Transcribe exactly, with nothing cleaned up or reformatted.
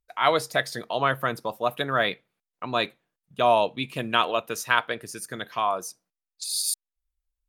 I was texting all my friends, both left and right. I'm like, y'all, we cannot let this happen because it's going to cause